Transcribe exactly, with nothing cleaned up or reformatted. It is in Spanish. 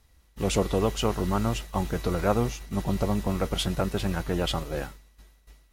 Los ortodoxos rumanos, aunque tolerados, no contaban con representantes en aquella asamblea.